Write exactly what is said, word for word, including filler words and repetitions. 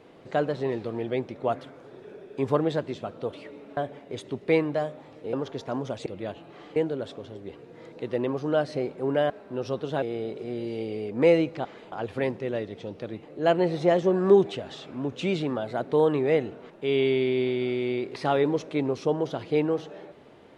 Caldas en el dos mil veinticuatro. Informe satisfactorio. Estupenda. Vemos que estamos haciendo las cosas bien. Que tenemos una, una nosotros eh, eh, médica al frente de la dirección territorial. Las necesidades son muchas, muchísimas, a todo nivel. Eh, sabemos que no somos ajenos